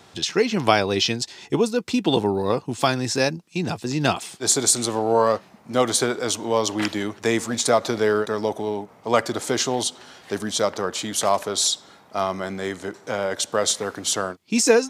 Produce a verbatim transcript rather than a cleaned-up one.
registration violations, it was the people of Aurora who finally said enough is enough. The citizens of Aurora notice it as well as we do. They've reached out to their, their local elected officials. They've reached out to our chief's office, um, and they've uh, expressed their concern. He says